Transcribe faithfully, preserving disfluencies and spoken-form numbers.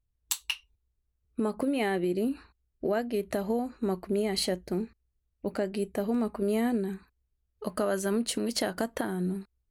makumi abiri wageitaho makumi ashatu okageitaho makumi ana okabazamu kimwe kyakataano